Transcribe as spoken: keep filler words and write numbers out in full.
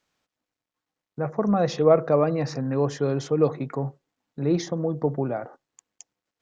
La forma de llevar Cabañas el negocio del zoológico le hizo muy popular.